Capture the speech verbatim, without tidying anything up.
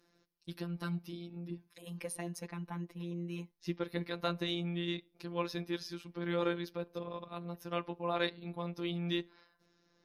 I cantanti indie. E in che senso i cantanti indie? Sì, perché il cantante indie che vuole sentirsi superiore rispetto al nazional popolare in quanto indie